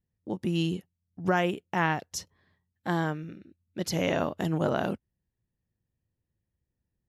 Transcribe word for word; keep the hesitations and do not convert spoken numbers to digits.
will be right at um, Mateo and Willow.